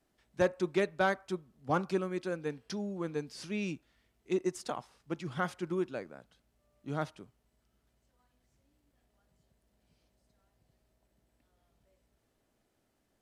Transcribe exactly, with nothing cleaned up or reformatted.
that to get back to one kilometer and then two and then three, it, it's tough. But you have to do it like that. You have to.